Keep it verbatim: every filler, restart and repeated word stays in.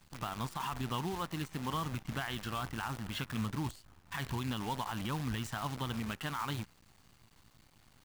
فنصح بضرورة الاستمرار باتباع إجراءات العزل بشكل مدروس، حيث إن الوضع اليوم ليس أفضل مما كان عليه